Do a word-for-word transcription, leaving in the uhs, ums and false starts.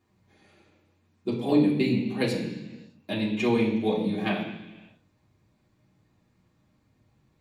The point of being present and enjoying what you have